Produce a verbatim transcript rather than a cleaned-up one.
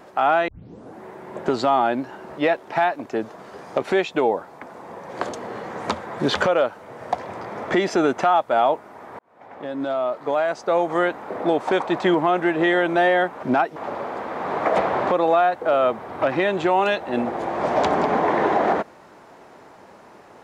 I designed, yet patented, a fish door. Just cut a piece of the top out and uh, glassed over it, a little fifty-two hundred here and there. Not put a, lat, uh, a hinge on it and